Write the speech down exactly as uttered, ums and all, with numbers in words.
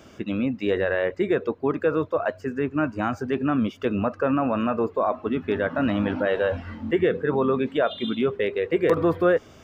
Free में दिया जा रहा है। ठीक है, तो कोड का दोस्तों अच्छे से देखना, ध्यान से देखना, मिस्टेक मत करना, वरना दोस्तों आपको जो पे डाटा नहीं मिल पाएगा। ठीक है, फिर बोलोगे कि आपकी वीडियो फेक है। ठीक है, और दोस्तों